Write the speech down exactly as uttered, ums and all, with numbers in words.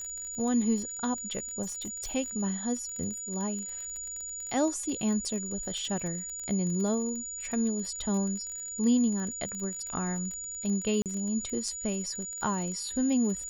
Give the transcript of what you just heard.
one whose object was to take my husband's life." Elsie answered with a shudder, and in low, tremulous tones, leaning on Edward's arm, and gazing into his face with eyes swimming with